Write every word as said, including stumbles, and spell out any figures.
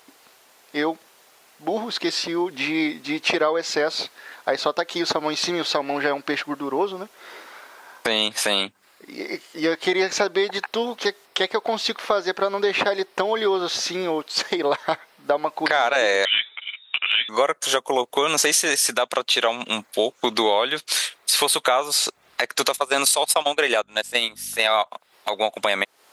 eu, burro, esqueci de, de tirar o excesso. Aí só tá aqui o salmão em cima, e o salmão já é um peixe gorduroso, né? Sim, sim. E, e eu queria saber de tu, o que, que é que eu consigo fazer pra não deixar ele tão oleoso assim, ou sei lá, dar uma coisa. Cara, é... Agora que tu já colocou, eu não sei se, se dá pra tirar um, um pouco do óleo. Se fosse o caso, é que tu tá fazendo só o salmão grelhado, né? Sem, sem a, algum acompanhamento.